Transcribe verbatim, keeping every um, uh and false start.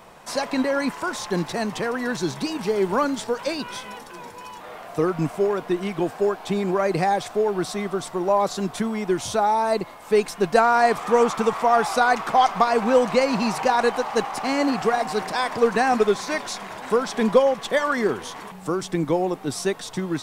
Secondary, first and ten Terriers as D J runs for eight. Third and four at the Eagle fourteen, right hash, four receivers for Lawson, two either side. Fakes the dive, throws to the far side, caught by Will Gay. He's got it at the ten. He drags the tackler down to the six. First and goal, Terriers. First and goal at the six, two receivers.